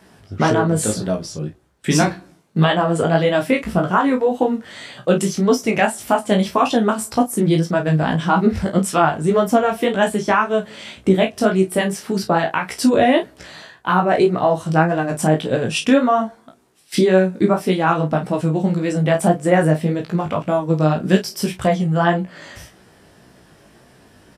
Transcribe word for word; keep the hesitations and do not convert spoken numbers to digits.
Mein Name ist, dass du da bist, sorry. Vielen Dank. Mein Name ist Annalena Filke von Radio Bochum und ich muss den Gast fast ja nicht vorstellen, mache es trotzdem jedes Mal, wenn wir einen haben. Und zwar Simon Zoller, vierunddreißig Jahre, Direktor Lizenz Fußball aktuell, aber eben auch lange, lange Zeit äh, Stürmer, vier, über vier Jahre beim VfL Bochum gewesen und derzeit sehr, sehr viel mitgemacht. Auch darüber wird zu sprechen sein.